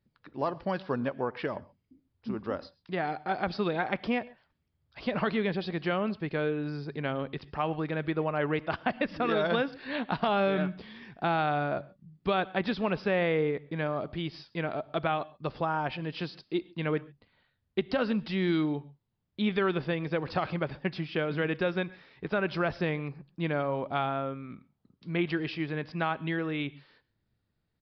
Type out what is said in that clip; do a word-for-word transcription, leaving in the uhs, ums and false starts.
A lot of points for a network show to address. Yeah, absolutely. I, I can't I can't argue against Jessica Jones because, you know, it's probably going to be the one I rate the highest on yeah. this list. Um, yeah. uh, but I just want to say, you know, a piece, you know, about The Flash, and it's just, it, you know, it it doesn't do either of the things that we're talking about the other two shows, right? It doesn't, it's not addressing, you know, um, major issues, and it's not nearly